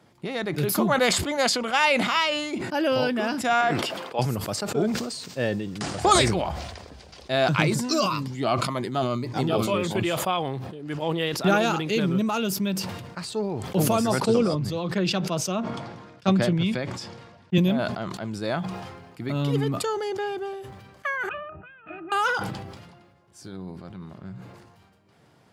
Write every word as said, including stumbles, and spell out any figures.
Ja, ja, der, guck zu. mal, der springt da schon rein. Hi. Hallo, oh, na? Guten Tag. Brauchen wir noch Wasser für irgendwas? Äh, nee, was Eisen. Oh. Äh, Eisen? Ja, kann man immer mal mitnehmen. Ja, vor allem für die Erfahrung. Wir brauchen ja jetzt alle ja, ja, unbedingt eben, nimm alles mit. Ach so. Und oh, vor allem auch Kohle und so. Okay, ich hab Wasser. Come okay, to me. Perfekt. Hier, nimm. Äh, I'm, I'm there. Give it, um, give it to me, baby. So, warte mal.